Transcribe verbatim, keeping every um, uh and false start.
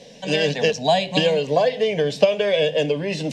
There, there was lightning. There was lightning, there was thunder, and, and the reason